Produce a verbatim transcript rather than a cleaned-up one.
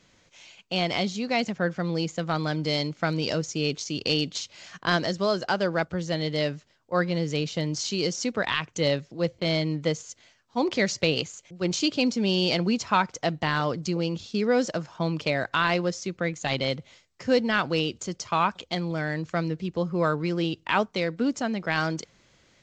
And as you guys have heard from Lisa Von Lemden from the O C H C H, um, as well as other representative organizations, she is super active within this home care space. When she came to me and we talked about doing Heroes of Home Care, I was super excited. Could not wait to talk and learn from the people who are really out there, boots on the ground,